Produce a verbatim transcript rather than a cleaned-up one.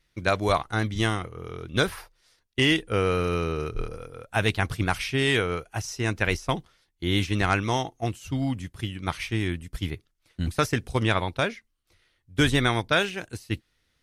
d'avoir un bien euh, neuf et euh, avec un prix marché euh, assez intéressant et généralement en dessous du prix du marché euh, du privé. Mmh. Donc ça, c'est le premier avantage. Deuxième avantage, c'est